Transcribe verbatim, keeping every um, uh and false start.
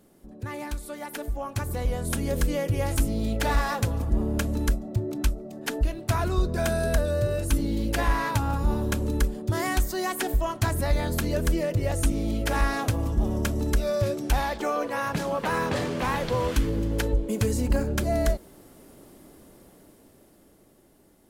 Na yanso ya se fonka se yanso ye fiedie sika. Ken palude sika. Ma yanso ya se fonka se yanso ye fiedie sika. Yeah, Jonya me wo ba me kai bo. Mi besika.